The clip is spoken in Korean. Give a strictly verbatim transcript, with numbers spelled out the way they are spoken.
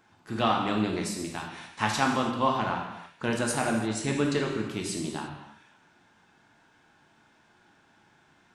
그가 명령했습니다. 다시 한 번 더 하라. 그러자 사람들이 세 번째로 그렇게 했습니다.